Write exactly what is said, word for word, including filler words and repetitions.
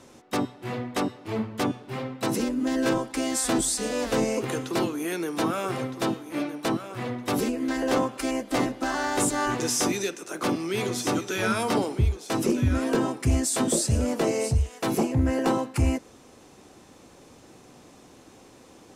Dime lo que sucede, porque tú no vienes más, tú no vienes más. Dime lo que te pasa, decídete estar conmigo si yo te amo. Dime lo que sucede, dime lo que